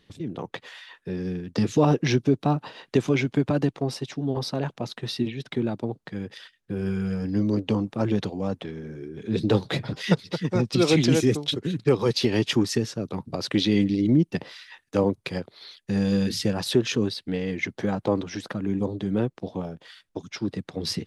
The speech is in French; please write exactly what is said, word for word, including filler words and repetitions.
Donc, euh, des fois, je peux pas, des fois, je peux pas dépenser tout mon salaire parce que c'est juste que la banque euh, euh, ne me donne pas le droit de, donc, De retirer d'utiliser tout. tout, de retirer tout, c'est ça. Donc, parce que j'ai une limite. Donc, euh, euh, c'est la seule chose. Mais je peux attendre jusqu'à le lendemain pour, euh, pour tout dépenser.